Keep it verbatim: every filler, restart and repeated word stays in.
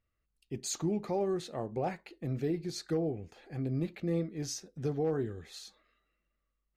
Its school colors are black and Vegas gold, and the nickname is the Warriors.